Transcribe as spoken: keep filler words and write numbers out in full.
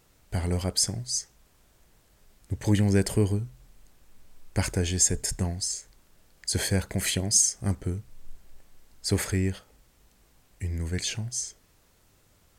par leur absence, nous pourrions être heureux, partager cette danse, se faire confiance un peu, s'offrir une nouvelle chance.